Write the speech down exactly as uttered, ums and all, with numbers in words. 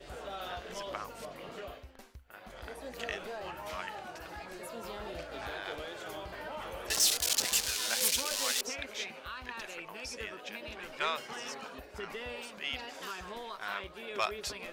It's about uh, getting one right. This one's yummy. Um, this one's making the left right section a bit different, obviously, in the general dark, speed, um, but